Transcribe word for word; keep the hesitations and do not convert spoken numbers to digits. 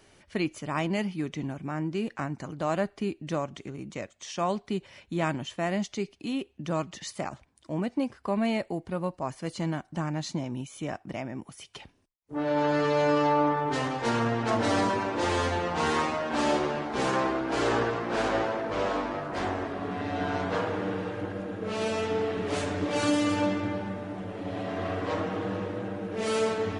Fritz Reiner, Eugene Normandi, Antal Dorati, George ili Đerđ Šolti, Janoš Ferenščik i George Sell, umetnik kome je upravo posvećena današnja emisija Vreme muzike.